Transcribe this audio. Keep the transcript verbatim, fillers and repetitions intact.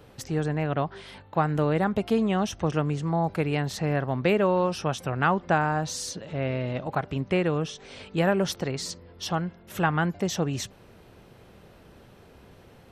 vestidos de negro, cuando eran pequeños, pues lo mismo querían ser bomberos o astronautas eh, o carpinteros, y ahora los tres son flamantes obispos.